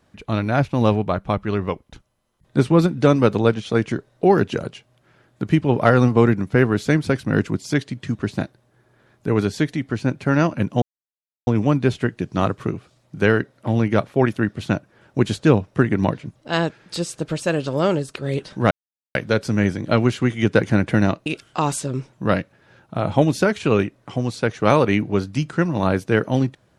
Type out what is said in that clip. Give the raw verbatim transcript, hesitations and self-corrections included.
on a national level by popular vote. This wasn't done by the legislature or a judge. The people of Ireland voted in favor of same-sex marriage with sixty-two percent. There was a sixty percent turnout, and only one district did not approve. There only got forty-three percent, which is still a pretty good margin. Uh, just the percentage alone is great. Right. Right. That's amazing. I wish we could get that kind of turnout. Awesome. Right. Uh, homosexuality, homosexuality was decriminalized there only